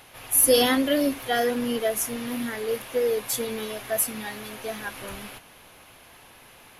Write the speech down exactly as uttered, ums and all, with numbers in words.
Se han registrado migraciones al este de China y ocasionalmente a Japón.